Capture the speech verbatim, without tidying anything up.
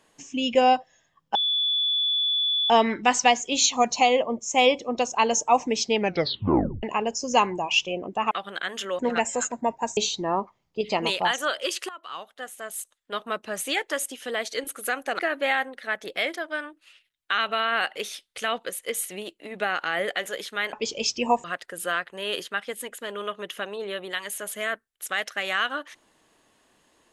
fliege, ähm, was weiß ich, Hotel und Zelt und das alles auf mich nehme, wenn alle zusammen da stehen. Und da habe Auch in Angelo. ich Hoffnung, dass das nochmal passiert, ne? Geht ja noch Nee, was. also ich glaube auch, dass das nochmal passiert, dass die vielleicht insgesamt dann älter werden, gerade die Älteren. Aber ich glaube, es ist wie überall. Also ich meine, Habe ich echt die Hoffnung. hat gesagt, nee, ich mache jetzt nichts mehr, nur noch mit Familie. Wie lange ist das her? Zwei, drei Jahre?